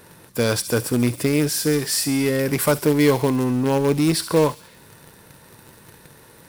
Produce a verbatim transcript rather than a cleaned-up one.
statunitense si è rifatto vivo con un nuovo disco